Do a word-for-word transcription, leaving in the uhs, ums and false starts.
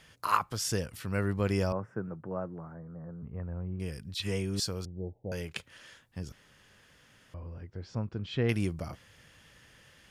opposite from everybody else in the bloodline, and you know you get Jey Uso's just like his oh like there's something shady about